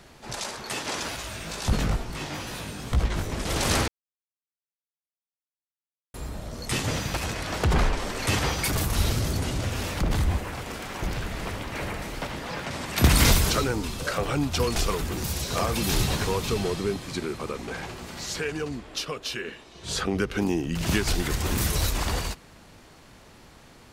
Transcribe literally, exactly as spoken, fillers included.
자넨 강한 전사로군. 아군이 거점 어드밴티지를 받았네. 세 명 처치. 상대편이 이기게 생겼군.